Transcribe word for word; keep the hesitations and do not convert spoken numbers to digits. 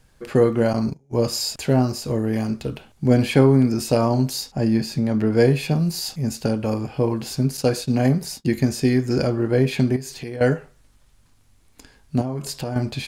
program was trance-oriented. When showing the sounds I'm using abbreviations instead of whole synthesizer names. You can see the abbreviation list here. Now it's time to